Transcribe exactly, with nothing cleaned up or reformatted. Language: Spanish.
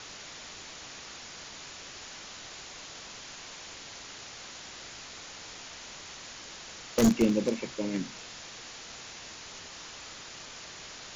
Lo entiendo perfectamente.